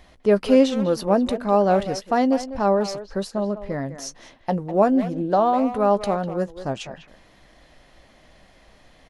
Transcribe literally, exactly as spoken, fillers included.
The occasion was one to call out his finest powers of personal appearance, and one he long dwelt on with pleasure.